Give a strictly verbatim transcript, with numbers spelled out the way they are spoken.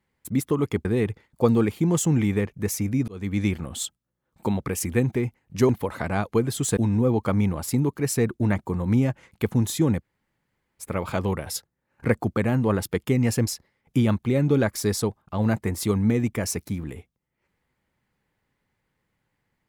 Visto lo que perder cuando elegimos un líder decidido a dividirnos. Como presidente, John forjará puede suceder un nuevo camino haciendo crecer una economía que funcione para las trabajadoras, recuperando a las pequeñas empresas y ampliando el acceso a una atención médica asequible.